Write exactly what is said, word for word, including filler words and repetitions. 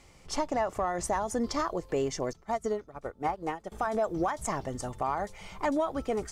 Check it out for ourselves and chat with Bayshore's President Robert Magna to find out what's happened so far and what we can expect